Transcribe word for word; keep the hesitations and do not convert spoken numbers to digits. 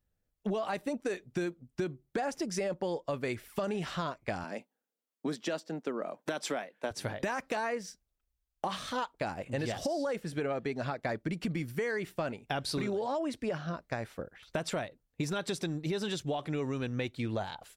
Well, I think that the the best example of a funny hot guy was Justin Theroux. That's right. That's right. That guy's a hot guy, and his yes. whole life has been about being a hot guy, but he can be very funny. Absolutely. But he will always be a hot guy first. That's right. He's not just in, he doesn't just walk into a room and make you laugh.